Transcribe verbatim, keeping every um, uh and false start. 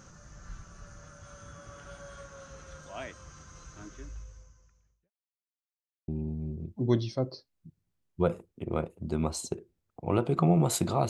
Ouais. Danke. Bodifat. Ouais, ouais, de masse. On l'appelle comment, masse grasse?